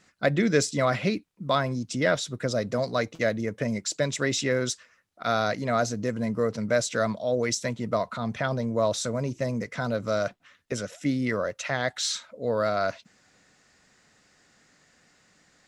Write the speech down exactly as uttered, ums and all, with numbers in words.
I do this, you know, I hate buying E T Fs because I don't like the idea of paying expense ratios. Uh, you know, as a dividend growth investor, I'm always thinking about compounding wealth. So anything that kind of uh, is a fee or a tax or uh,